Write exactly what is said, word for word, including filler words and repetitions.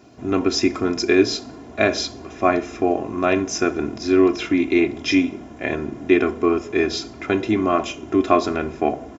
Number sequence is S five four nine seven zero three eight G and date of birth is twentieth March two thousand four.